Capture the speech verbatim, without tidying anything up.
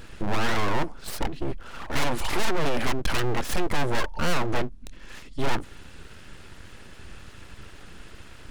"Well," said he, "I've hardly had time to think over all, but yet